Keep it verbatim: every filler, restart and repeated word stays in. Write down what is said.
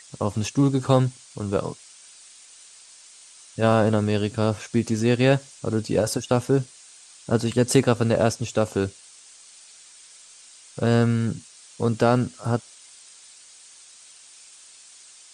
auf den Stuhl gekommen und wer, ja, in Amerika spielt die Serie, oder die erste Staffel. Also ich erzähle gerade von der ersten Staffel. Ähm, und dann hat